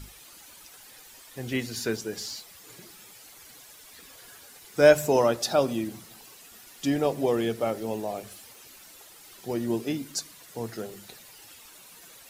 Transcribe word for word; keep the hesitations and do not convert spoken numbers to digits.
And Jesus says this, "Therefore I tell you, do not worry about your life, what you will eat or drink,